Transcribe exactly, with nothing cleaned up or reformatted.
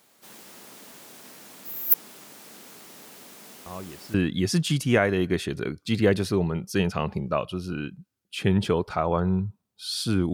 然后也是也是 G T I 的一个学者 ，G T I 就是我们之前常常听到，就是全球台湾事务